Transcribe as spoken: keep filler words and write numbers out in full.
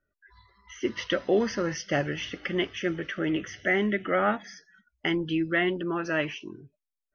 Zipfster also established a connection between expander graphs and de-randomization.